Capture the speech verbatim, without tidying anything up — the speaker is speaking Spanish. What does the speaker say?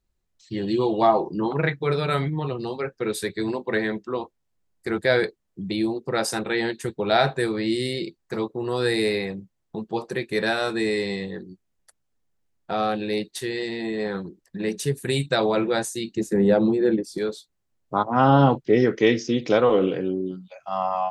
que yo digo, wow, no recuerdo ahora mismo los nombres, pero sé que uno, por ejemplo, creo que hab- vi un croissant relleno de chocolate, o vi, creo que uno de un postre que era de ah, leche, leche frita o algo así, que se veía muy delicioso. Ah, ok, ok, sí, claro, el, el,